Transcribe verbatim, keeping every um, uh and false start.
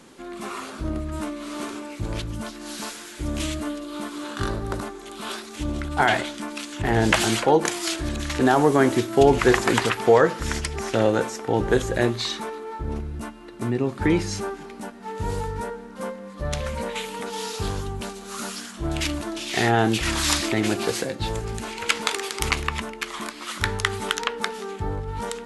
Alright, and unfold. So now we're going to fold this into fourths. So let's fold this edge to the middle crease. And same with this edge.